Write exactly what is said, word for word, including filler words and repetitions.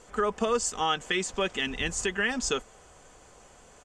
Macro posts on Facebook and Instagram. So